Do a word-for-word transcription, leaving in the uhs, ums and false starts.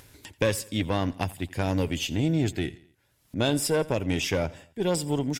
Bəs İvan Afrikanoviç neynirdi? Mən isə Parmeşa biraz vurmuş